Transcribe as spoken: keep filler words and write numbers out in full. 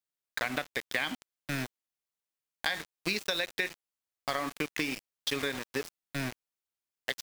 conduct a camp. Mm. And we selected around fifty children in this. Mm.